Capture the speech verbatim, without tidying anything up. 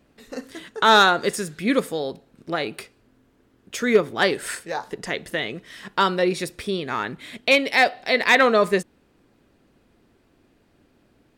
um, it's this beautiful, like, tree of life yeah. type thing um, that he's just peeing on. And, uh, and I don't know if this